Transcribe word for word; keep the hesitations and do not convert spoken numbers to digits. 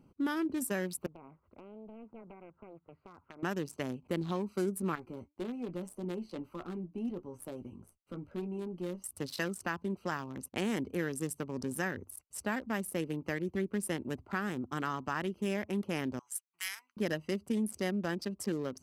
Mom deserves the best, and there's no better place to shop for Mother's Day than Whole Foods Market. They're your destination for unbeatable savings. From premium gifts to show-stopping flowers and irresistible desserts. Start by saving thirty-three percent with Prime on all body care and candles. Get a fifteen-stem bunch of tulips